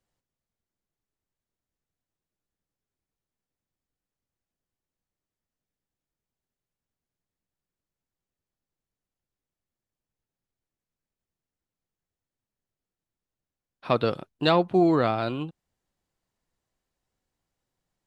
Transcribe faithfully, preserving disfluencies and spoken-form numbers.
好的，要不然